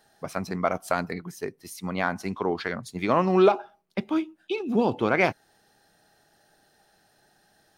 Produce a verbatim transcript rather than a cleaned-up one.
abbastanza imbarazzante che queste testimonianze in croce che non significano nulla, e poi il vuoto, ragazzi.